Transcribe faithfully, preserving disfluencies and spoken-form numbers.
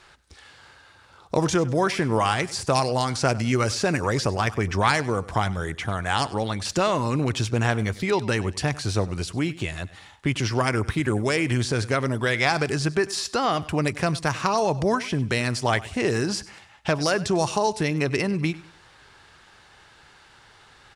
Over to abortion rights, thought alongside the U S Senate race, a likely driver of primary turnout. Rolling Stone, which has been having a field day with Texas over this weekend, features writer Peter Wade, who says Governor Greg Abbott is a bit stumped when it comes to how abortion bans like his have led to a halting of N B